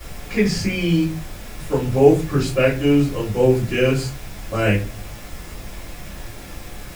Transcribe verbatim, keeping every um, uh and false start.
can see from both perspectives of both gifts, like,